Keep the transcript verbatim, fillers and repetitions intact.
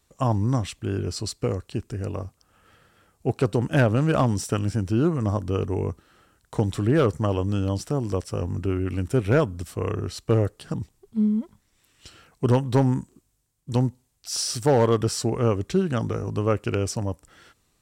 annars blir det så spökigt det hela. Och att de även vid anställningsintervjuerna hade då kontrollerat med alla nyanställda att så här, men du är väl inte rädd för spöken. Mm. Och de, de, de svarade så övertygande och det verkade som att